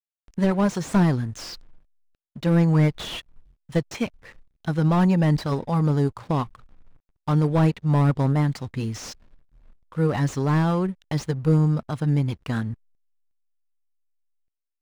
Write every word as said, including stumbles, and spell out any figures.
There was a silence, during which the tick of the monumental ormolu clock on the white marble mantelpiece grew as loud as the boom of a minute gun.